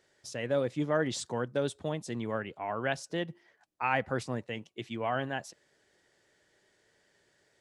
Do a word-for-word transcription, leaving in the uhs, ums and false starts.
Say though, if you've already scored those points and you already are rested, I personally think if you are in that